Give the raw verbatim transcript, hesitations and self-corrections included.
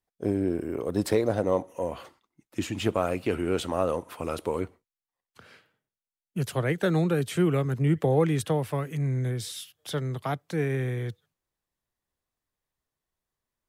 Øh, og det taler han om, og det synes jeg bare ikke, jeg hører så meget om fra Lars Boje. Jeg tror da ikke, der er nogen, der er i tvivl om, at Nye Borgerlige står for en sådan ret øh,